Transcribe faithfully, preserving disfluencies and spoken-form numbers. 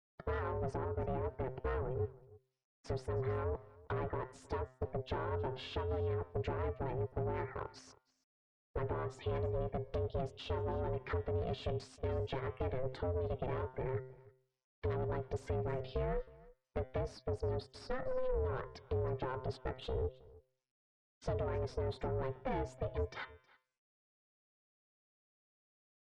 I was already out there plowing, so somehow I got stuck with the job of shoveling out the driveway of the warehouse. My boss handed me the dinkiest shovel and a company-issued snow jacket and told me to get out there. And I would like to say right here that this was most certainly not in my job description. So during a snowstorm like this, the entire